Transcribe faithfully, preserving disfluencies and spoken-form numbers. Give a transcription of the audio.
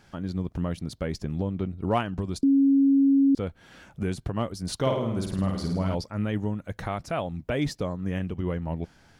And there's another promotion that's based in London. The Wright brothers. There's promoters in Scotland, there's promoters in Wales, and they run a cartel based on the N W A model.